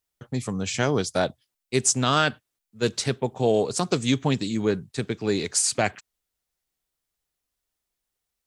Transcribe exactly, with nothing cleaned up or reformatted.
me from the show is that it's not the typical, it's not the viewpoint that you would typically expect